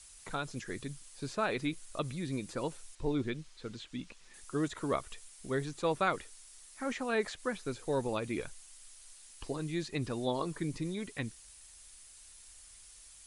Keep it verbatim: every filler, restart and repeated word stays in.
concentrated, society, abusing itself, polluted, so to speak, grows corrupt, wears itself out. How shall I express this horrible idea? Plunges into long, continued, and